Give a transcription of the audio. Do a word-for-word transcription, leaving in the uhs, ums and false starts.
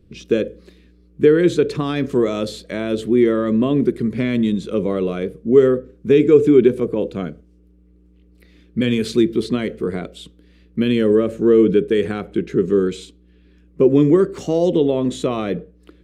that there is a time for us as we are among the companions of our life where they go through a difficult time. Many a sleepless night, perhaps. Many a rough road that they have to traverse. But when we're called alongside